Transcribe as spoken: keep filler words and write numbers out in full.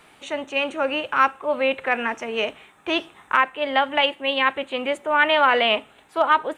Change होगी, आपको wait करना चाहिए। ठीक, आपके लव लाइफ में यहाँ पे चेंजेस तो आने वाले हैं, सो आप उस